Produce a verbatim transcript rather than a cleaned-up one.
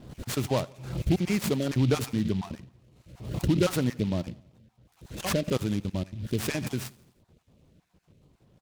This is what? Who needs the money? Who doesn't need the money? Who doesn't need the money? Trump doesn't need the money. DeSantis